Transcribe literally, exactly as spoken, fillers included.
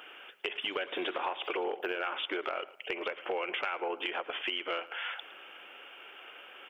If you went into the hospital, they didn't ask you about things like foreign travel, do you have a fever?